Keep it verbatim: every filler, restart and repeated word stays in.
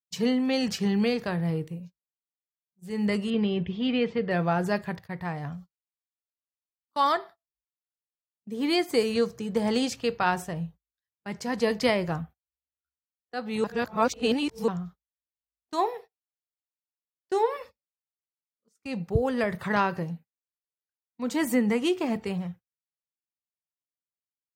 झिलमिल झिलमिल कर रहे थे। जिंदगी ने धीरे से दरवाज़ा खटखटाया। कौन? धीरे से युवती दहलीज के पास आई। बच्चा जग जाएगा। तब युवक तुम तुम उसके बोल लड़खड़ा गए। मुझे जिंदगी कहते हैं।